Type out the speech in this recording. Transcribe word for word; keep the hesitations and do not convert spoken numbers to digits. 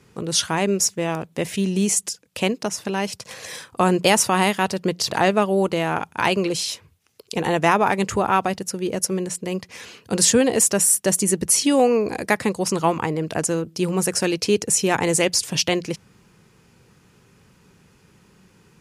und des Schreibens. Wer, wer viel liest, kennt das vielleicht. Und er ist verheiratet mit Alvaro, der eigentlich in einer Werbeagentur arbeitet, so wie er zumindest denkt. Und das Schöne ist, dass, dass diese Beziehung gar keinen großen Raum einnimmt. Also die Homosexualität ist hier eine selbstverständliche.